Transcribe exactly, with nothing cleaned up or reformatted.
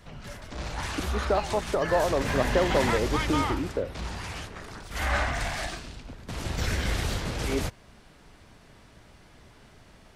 It's just that first shot I got on him because I killed him, but I just seemed to eat it.